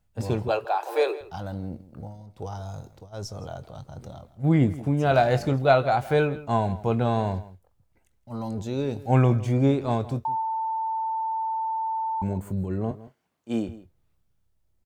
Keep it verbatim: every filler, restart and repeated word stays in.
Est-ce que le ka faire Alan bon trois ans là trois quatre ans. Oui, kounya là est-ce que le ka faire pendant en longue durée en longue durée en tout le monde football là et